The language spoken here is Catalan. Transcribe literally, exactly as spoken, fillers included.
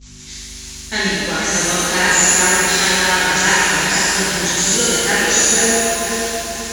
En qualsevol cas, cal deixar anar passar per cap composició de cadascú.